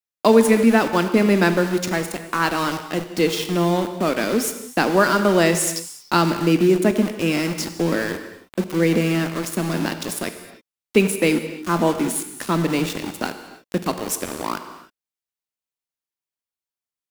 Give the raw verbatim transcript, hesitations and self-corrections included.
always going to be that one family member who tries to add on additional photos that weren't on the list. Um, maybe it's like an aunt or a great aunt or someone that just like thinks they have all these combinations that the couple's going to want.